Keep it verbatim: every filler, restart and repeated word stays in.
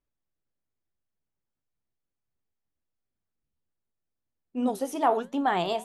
No sé si la última es.